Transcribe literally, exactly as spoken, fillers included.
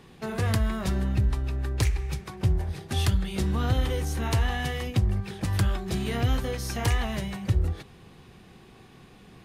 Show me what it's like from the other side.